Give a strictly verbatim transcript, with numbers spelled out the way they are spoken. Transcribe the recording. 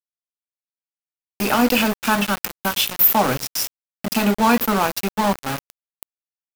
The Idaho Panhandle National Forests contain a wide variety of wildlife.